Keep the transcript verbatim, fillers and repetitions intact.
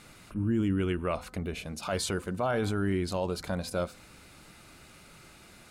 really, really rough conditions, high surf advisories, all this kind of stuff.